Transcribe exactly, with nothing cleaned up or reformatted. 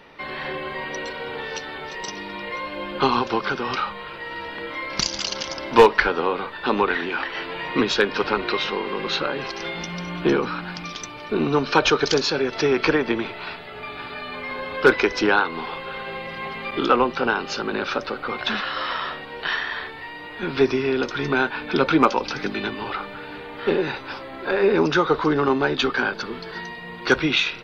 Oh, Boccadoro. Boccadoro, amore mio. Mi sento tanto solo, lo sai. Io non faccio che pensare a te, credimi. Perché ti amo. La lontananza me ne ha fatto accorgere. Vedi, è la prima, la prima volta che mi innamoro. È, è un gioco a cui non ho mai giocato. Capisci?